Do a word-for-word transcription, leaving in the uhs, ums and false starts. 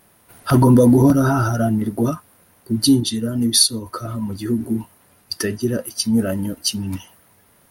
hagomba guhora haharanirwa ko ibyinjira n'ibisohoka mu gihugu bitagira ikinyuranyo kinini